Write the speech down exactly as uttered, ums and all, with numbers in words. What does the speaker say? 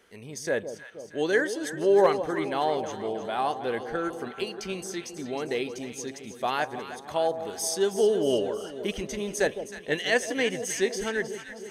And he said, well, there's this war I'm pretty knowledgeable about that occurred from eighteen sixty-one to eighteen sixty-five, and it was called the Civil War. He continued and said, an estimated six hundred